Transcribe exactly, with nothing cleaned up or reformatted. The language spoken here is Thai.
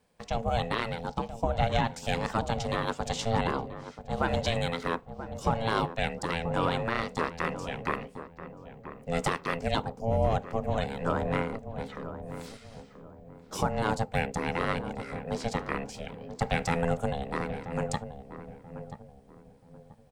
จนผู้อื่นได้เนี่ยเราต้องพูดเยอะๆเถียงกับเขาจนชนะแล้วเขาจะเชื่อเราในความเป็นจริงเนี่ยนะครับคนเราเปลี่ยนใจน้อยมากจากการเถียงกันหรือจากการที่เราไปพูดพูดพูดอะไรน้อยมากนะครับคนเราจะเปลี่ยนใจได้เนี่ยนะฮะไม่ใช่จากการเถียงจะเปลี่ยนใจมนุษย์คนอื่นได้เนี่ยมันจะ